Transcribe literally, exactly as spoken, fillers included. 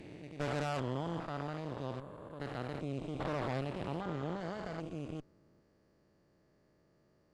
যারা নন permanent job তাদেরকে include করা হয় নাকি, আমার মনে হয় তাদেরকে